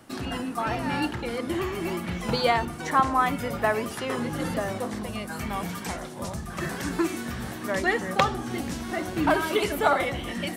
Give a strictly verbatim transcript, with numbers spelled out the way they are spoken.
Being butt naked. But yeah, tram lines is very soon. This is so disgusting. It smells terrible. Very We're true. Sponsored. Oh shit! Sorry. It's